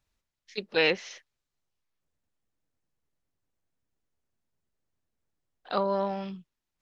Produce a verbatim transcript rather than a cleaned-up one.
Sí, pues. Oh,